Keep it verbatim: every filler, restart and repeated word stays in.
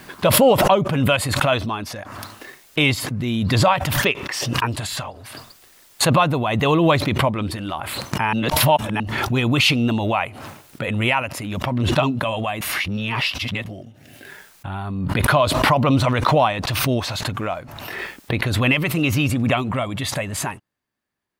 The fourth open versus closed mindset is the desire to fix and to solve. So by the way, there will always be problems in life, and often we're wishing them away. But in reality, your problems don't go away um, because problems are required to force us to grow. Because when everything is easy, we don't grow, we just stay the same.